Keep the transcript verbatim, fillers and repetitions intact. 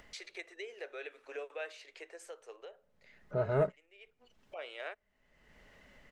şirketi değil de böyle bir global şirkete satıldı. Aha. Silindi gitmiş şu an ya.